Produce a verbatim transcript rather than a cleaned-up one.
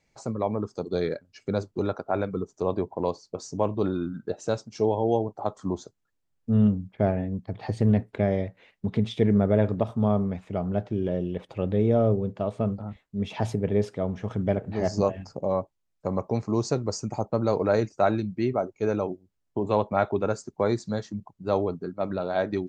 احسن من العمله الافتراضيه. يعني مش في ناس بتقول لك اتعلم بالافتراضي وخلاص، بس برضو الاحساس مش هو هو وانت حاطط فلوسك. امم فانت بتحس انك آه، ممكن تشتري مبالغ ضخمة في العملات ال- الافتراضية وانت اصلا آه. مش حاسب الريسك او مش واخد بالك من حاجات معينة. بالظبط اه. لما تكون فلوسك بس انت حاطط مبلغ قليل تتعلم بيه، بعد كده لو ظبط معاك ودرست كويس ماشي، ممكن تزود المبلغ عادي